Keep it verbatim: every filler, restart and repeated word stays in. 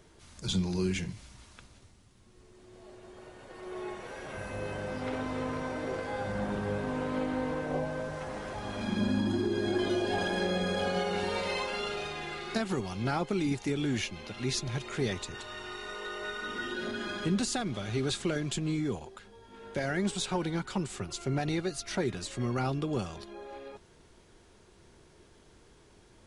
is an illusion. Everyone now believed the illusion that Leeson had created. In December, he was flown to New York. Barings was holding a conference for many of its traders from around the world.